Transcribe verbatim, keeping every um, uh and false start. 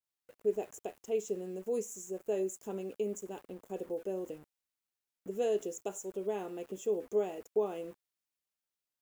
with expectation in the voices of those coming into that incredible building. The vergers bustled around, making sure bread, wine,